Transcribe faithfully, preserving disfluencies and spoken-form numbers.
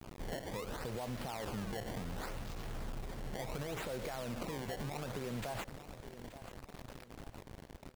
for, for one thousand listens. I can also guarantee that none of the investors